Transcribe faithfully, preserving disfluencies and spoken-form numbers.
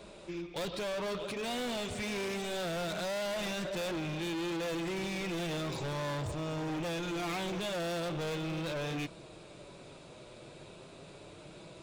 وتركنا فيها آية للذين يخافون العذاب الأليم.